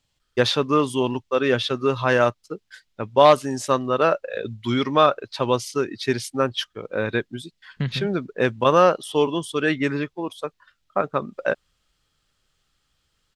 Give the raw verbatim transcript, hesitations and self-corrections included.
yaşadığı zorlukları, yaşadığı hayatı e, bazı insanlara e, duyurma çabası içerisinden çıkıyor e, rap müzik. Hı hı. Şimdi e, bana sorduğun soruya gelecek olursak, kankam,